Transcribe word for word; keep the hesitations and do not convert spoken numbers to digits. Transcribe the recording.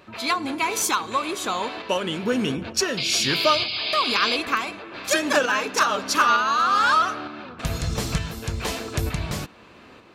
只要您敢小露一手，包您威名震十方。豆芽擂台，真的来找茬。